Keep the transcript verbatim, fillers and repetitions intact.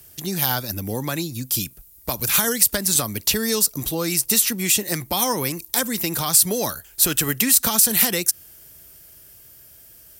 you have and the more money you keep. But with higher expenses on materials, employees, distribution, and borrowing, everything costs more. So to reduce costs and headaches,